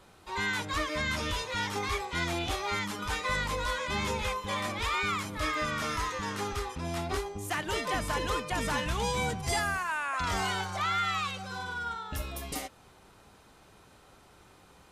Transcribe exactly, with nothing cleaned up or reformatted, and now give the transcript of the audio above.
Salucha, salucha, salucha.